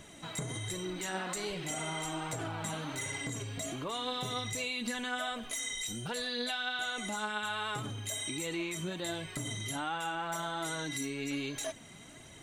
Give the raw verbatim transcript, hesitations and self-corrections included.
Gopi Jana Vallabha Girivara Dhaji